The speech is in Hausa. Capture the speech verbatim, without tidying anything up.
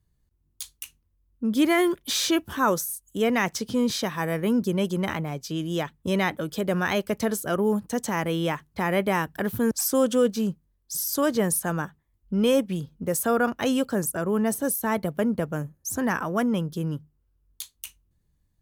Gidan Ship House yana cikin shahararrun gine-gine a Najeriya, yana ɗauke da Ma'aikatar Tsaro ta Tarayya, tare da ƙarfin sojoji, sojan sama, Navy da sauran ayyukan tsaro na sassa daban-daban suna a wannan gini.